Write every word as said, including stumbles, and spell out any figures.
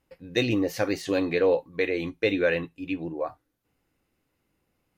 Delhin ezarri zuen gero bere inperioaren hiriburua.